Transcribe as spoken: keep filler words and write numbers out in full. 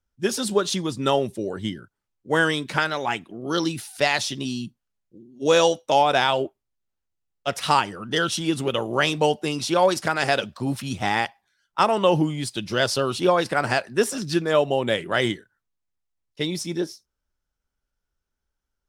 This is what she was known for here, wearing kind of like really fashiony, well thought out attire. There she is with a rainbow thing. She always kind of had a goofy hat. I don't know who used to dress her. She always kind of had, this is Janelle Monáe right here. Can you see this?